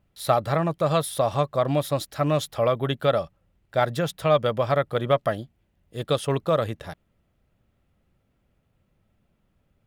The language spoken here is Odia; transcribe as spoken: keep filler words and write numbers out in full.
ସାଧାରଣତଃ ସହ-କର୍ମସଂସ୍ଥାନ ସ୍ଥଳଗୁଡ଼ିକର କାର୍ଯ୍ୟସ୍ଥଳ ବ୍ୟବହାର କରିବା ପାଇଁ ଏକ ଶୁଳ୍କ ରହିଥାଏ ।